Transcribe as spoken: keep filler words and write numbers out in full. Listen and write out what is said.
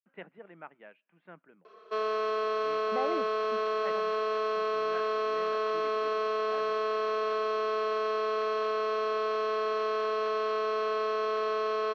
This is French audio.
interdire les mariages, tout simplement. Bah oui.